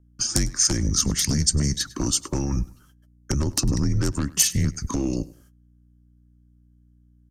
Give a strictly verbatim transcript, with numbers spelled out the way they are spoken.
think things, which leads me to postpone and ultimately never achieve the goal.